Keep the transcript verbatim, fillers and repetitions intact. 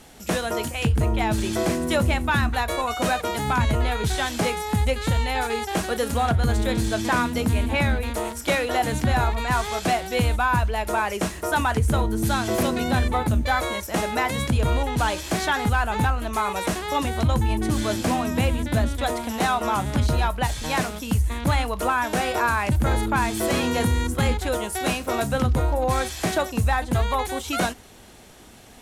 Drilling the caves and cavities. Still can't find black coral correctly defined in every shun dicks dictionaries. With his blown up illustrations of Tom, Dick, and Harry. Scary letters fell from alphabet, bid by black bodies. Somebody sold the sun, so begun birth of darkness and the majesty of moonlight. Shining light on melanin mamas, forming fallopian tubers, blowing babies' blood, stretched canal mouths, pushing out black piano keys, playing with blind ray eyes. First cries sing as slave children swing from umbilical cords, choking vaginal vocals. She's on